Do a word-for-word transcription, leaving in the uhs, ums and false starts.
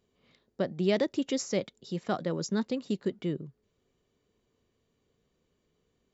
But the other teachers said he felt there was nothing he could do.